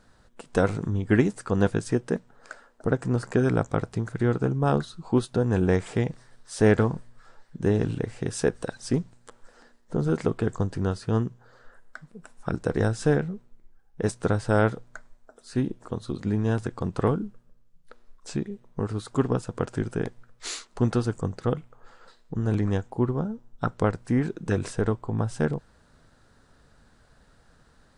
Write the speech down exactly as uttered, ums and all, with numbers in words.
quitar mi grid con F siete para que nos quede la parte inferior del mouse justo en el eje cero del eje Z, ¿sí? Entonces lo que a continuación faltaría hacer es trazar, ¿sí?, con sus líneas de control, ¿sí?, por sus curvas a partir de puntos de control, una línea curva a partir del cero coma cero.